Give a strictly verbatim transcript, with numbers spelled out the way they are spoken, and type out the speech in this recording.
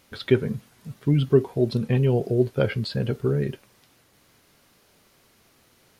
Thanksgiving, Frewsburg holds an annual Old Fashioned Santa parade.